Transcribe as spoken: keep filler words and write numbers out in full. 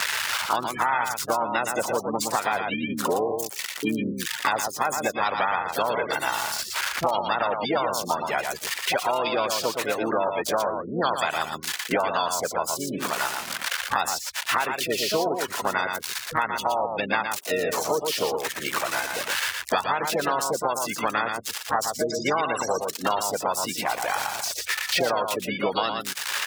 آن تخت را نزد خود مستقر گفت این از فضل پروردگار من است تا مرا بیازماید که آیا شکر او را به جای می آورم یا ناسپاسی می کنم. پس هر که شکر کند تنها به نفع خود شکر می کند و هر که ناسپاسی کند پس به زیان خود ناسپاسی کرده است، چرا که بیگمان